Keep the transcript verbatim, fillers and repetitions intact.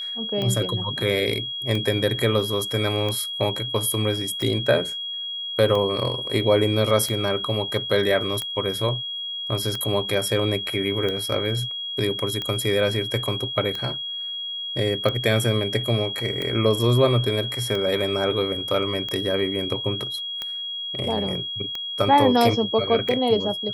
Ok, O sea, entiendo. como que entender que los dos tenemos como que costumbres distintas, pero igual y no es racional como que pelearnos por eso. Entonces, como que hacer un equilibrio, ¿sabes? Digo, por si consideras irte con tu pareja, eh, para que tengas en mente como que los dos van a tener que ceder en algo eventualmente ya viviendo juntos. Claro. Eh, Claro, tanto no, es un tiempo va a poco haber que tener esa como...